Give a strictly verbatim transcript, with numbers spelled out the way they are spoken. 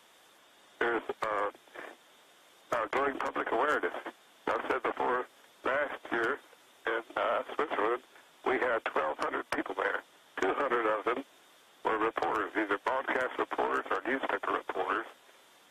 is uh, uh, growing public awareness. I've said before, last year in uh, Switzerland, we had twelve hundred people there. two hundred of them were reporters, either broadcast reporters or newspaper reporters,